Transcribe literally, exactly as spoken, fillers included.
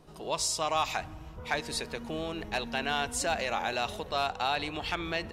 والصراحة، حيث ستكون القناة سائرة على خطى آل محمد